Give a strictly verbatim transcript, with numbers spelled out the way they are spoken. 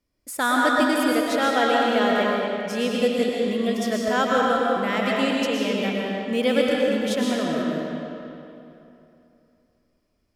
സാമ്പത്തിക സുരക്ഷാ വലയില്ലാതെ ജീവിതത്തിൽ നിങ്ങൾ ശ്രദ്ധാപൂർവം നാവിഗേറ്റ് ചെയ്യേണ്ട നിരവധി നിമിഷങ്ങളുണ്ട്.